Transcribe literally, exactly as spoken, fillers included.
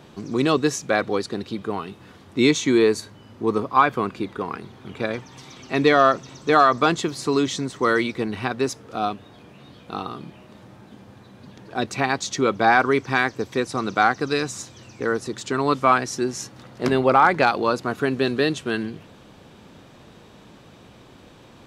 We know this bad boy is going to keep going. The issue is, will the iPhone keep going? Okay, and there are there are a bunch of solutions where you can have this uh, um, attached to a battery pack that fits on the back of this. There is external devices, and then what I got was my friend Ben Benjamin